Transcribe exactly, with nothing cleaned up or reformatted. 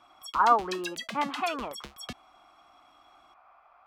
I'll lead, and hang it.